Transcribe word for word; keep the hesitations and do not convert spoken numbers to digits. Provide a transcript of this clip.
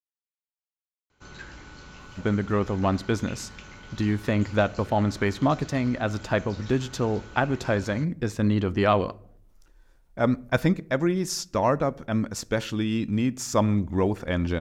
In the growth of one's business. Do you think that performance-based marketing as a type of digital advertising is the need of the hour? Um, I think every startup um, especially needs some growth engine.